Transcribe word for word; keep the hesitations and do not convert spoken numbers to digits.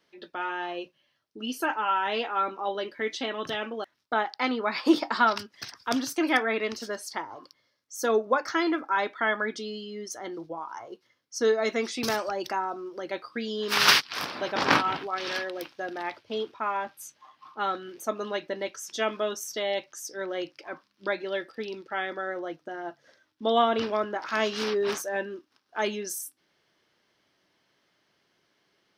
by Lisa I. Um, I'll link her channel down below. But anyway, um, I'm just going to get right into this tag. So what kind of eye primer do you use and why? So I think she meant like um like a cream, like a pot liner, like the MAC paint pots, um, something like the N Y X Jumbo Sticks, or like a regular cream primer like the Milani one that I use, and I use